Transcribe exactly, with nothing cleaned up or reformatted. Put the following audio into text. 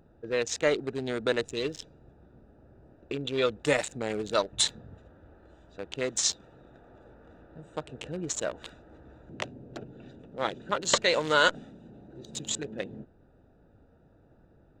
If they escape within their abilities, injury or death may result. So kids, don't fucking kill yourself. Right, you can't just skate on that, it's too slippy.